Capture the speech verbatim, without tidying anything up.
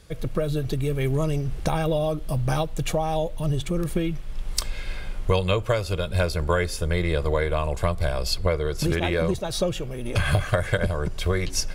The president to give a running dialogue about the trial on his Twitter feed? Well, no president has embraced the media the way Donald Trump has, whether it's at video, not, at least not social media, or, or tweets.